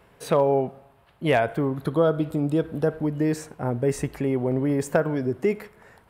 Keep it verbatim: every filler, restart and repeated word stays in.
So yeah, to, to go a bit in depth, depth with this, uh, basically when we start with the tick,